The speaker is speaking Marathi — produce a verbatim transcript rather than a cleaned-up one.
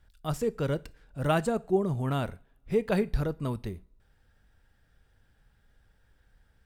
असे करत राजा कोण होणार हे काही ठरत नव्हते.